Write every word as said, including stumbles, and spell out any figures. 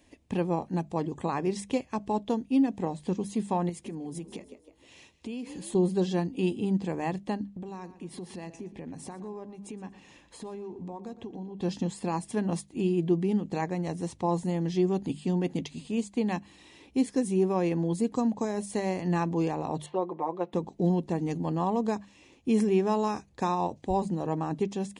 prvo na polju klavirske, a potom i na prostoru simfonijske muzike. Tih, suzdržan i introvertan, blag i susretljiv prema sagovornicima, svoju bogatu unutrašnju strastvenost i dubinu traganja za spoznajom životnih i umetničkih istina iskazivao je muzikom koja se nabujala od svog bogatog unutarnjeg monologa, izlivala kao pozno romantičarski